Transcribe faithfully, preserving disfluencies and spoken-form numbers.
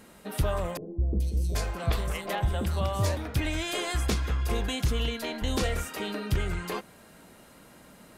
phone. And that's a phone. Please, to be chilling in the West Indies.